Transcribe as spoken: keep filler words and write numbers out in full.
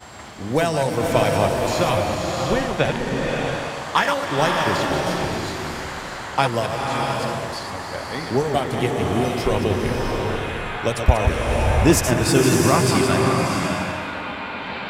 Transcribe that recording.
Well over five hundred. So, with that, I don't like this one. I love it. Okay. We're about to get in real trouble here. Let's party. This episode is brought to you by